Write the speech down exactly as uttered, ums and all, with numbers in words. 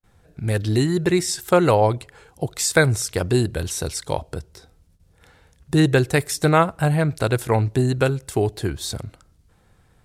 med Libris förlag och Svenska Bibelsällskapet. Bibeltexterna är hämtade från Bibel tvåtusen.